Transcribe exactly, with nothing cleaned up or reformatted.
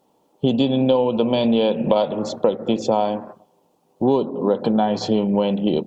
He didn't know the man yet, but his practiced eye would recognize him when he